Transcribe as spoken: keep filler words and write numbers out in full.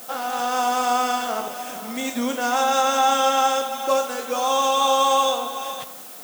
میدونم با نگاه